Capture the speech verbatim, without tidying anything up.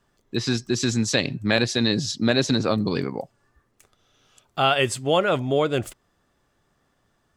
This is this is insane. Medicine is medicine is unbelievable. Uh, it's one of more than